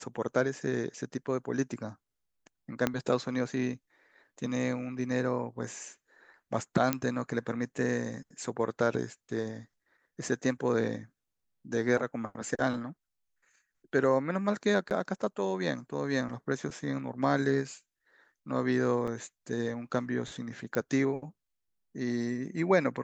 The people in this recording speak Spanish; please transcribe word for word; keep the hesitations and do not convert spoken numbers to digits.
soportar ese, ese tipo de política. En cambio, Estados Unidos sí tiene un dinero pues bastante, ¿no? Que le permite soportar este, ese tiempo de, de guerra comercial, ¿no? Pero menos mal que acá, acá está todo bien, todo bien. Los precios siguen normales, no ha habido este, un cambio significativo. Y, y bueno,